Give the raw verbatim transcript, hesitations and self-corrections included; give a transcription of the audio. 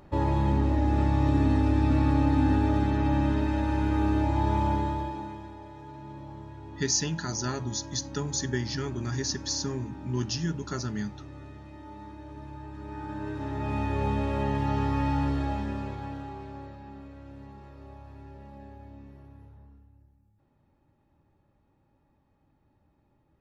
Recém-casados estão se beijando na recepção no dia do casamento.